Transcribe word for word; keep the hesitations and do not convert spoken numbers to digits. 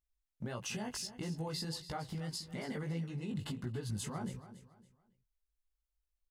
Mail checks, invoices, documents, and everything you need to keep your business running.